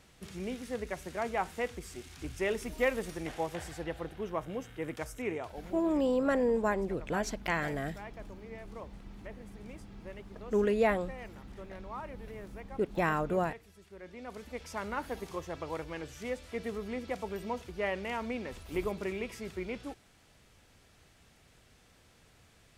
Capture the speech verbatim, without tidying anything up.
Κυνήγησε δικαστικά για αθέτηση. Η Chelsea κέρδισε την υπόθεση σε διαφορετικούς βαθμούς και δικαστήρια. พรุ่งนี้มันวันหยุดราชการนะรู้หรือยังหยุดยาวด้วยΦιωρεντίνα βρέθηκε ξανά θετικό σε απαγορευμένες ουσίες και του επιβλήθηκε αποκλεισμός για εννέα μήνες. Λίγο πριν λήξει η ποινή του,